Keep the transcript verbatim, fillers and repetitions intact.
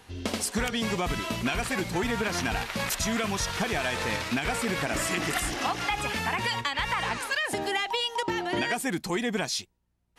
スクラビングバブル流せるトイレブラシなら口裏もしっかり洗えて流せるから清潔。僕たち働くあなた楽するスクラビングバブル流せるトイレブラシ。